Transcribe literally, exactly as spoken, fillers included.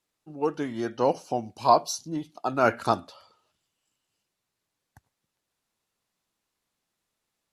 Wurde jedoch vom Papst nicht anerkannt.